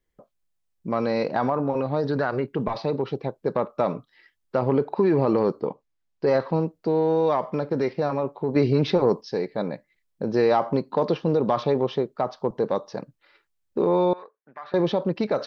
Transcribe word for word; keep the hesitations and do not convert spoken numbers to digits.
মানে আমার মনে হয় যদি আমি একটু বাসায় বসে থাকতে পারতাম তাহলে খুবই ভালো হতো। তো এখন তো আপনাকে দেখে আমার খুবই হিংসা হচ্ছে এখানে, যে আপনি কত সুন্দর বাসায় বসে কাজ করতে পাচ্ছেন। তো বাসায় বসে আপনি কি কাজ